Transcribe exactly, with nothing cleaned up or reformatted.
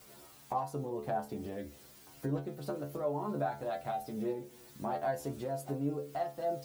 Awesome little casting jig. If you're looking for something to throw on the back of that casting jig, might I suggest the new F M